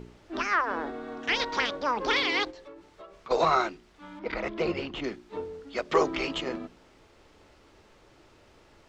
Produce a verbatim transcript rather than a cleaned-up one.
No, I can't do that. Go on. You got a date, ain't you? You're broke, ain't you?